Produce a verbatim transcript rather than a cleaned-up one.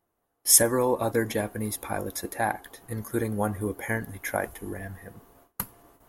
Several other Japanese pilots attacked, including one who apparently tried to ram him.